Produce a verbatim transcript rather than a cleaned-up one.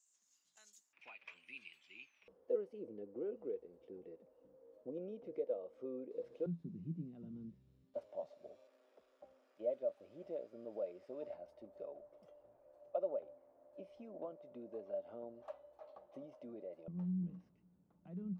And quite conveniently, there is even a grill grid included. We need to get our food as close to the heating element as possible. The edge of the heater is in the way, so it has to go. By the way, if you want to do this at home, please do it at your own risk. I don't